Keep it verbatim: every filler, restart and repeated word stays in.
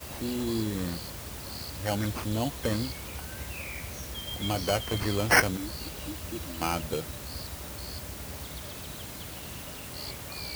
que realmente não tem uma data de lançamento confirmada.